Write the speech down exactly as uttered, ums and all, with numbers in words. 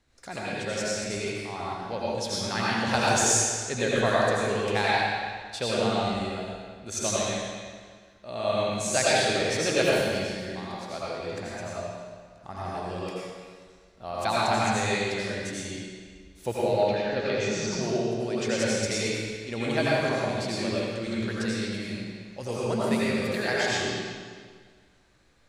Kind of an interesting take on, well, this one, nine people have this in their cart, it's like a little cat chilling on the, uh, the stomach. Um, sexually, so they're definitely using moms, by the way, they kind of tell on how they look. Uh, Valentine's Day, maternity, football, okay, this is a cool, cool, interesting take. You know, when you have that problem too, like doing printing, you can, although one thing, if they're actually